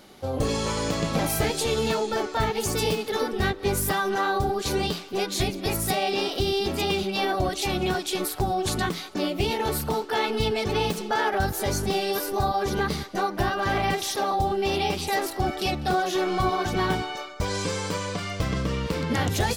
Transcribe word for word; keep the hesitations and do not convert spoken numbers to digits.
Я сочинил бы повести, труд написал научный, ведь жить без цели и идей мне очень-очень скучно. Ни вирус, скука, ни медведь, бороться с нею сложно, но говорят, что умереть от скуки тоже можно. На